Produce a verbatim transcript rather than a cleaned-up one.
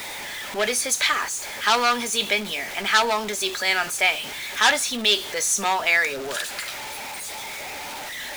What is his past? How long has he been here? And how long does he plan on staying? How does he make this small area work?